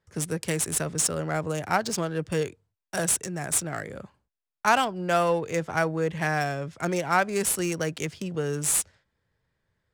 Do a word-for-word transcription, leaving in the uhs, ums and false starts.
because the case itself is still unraveling. I just wanted to put us in that scenario. I don't know if I would have, I mean, obviously, like, if he was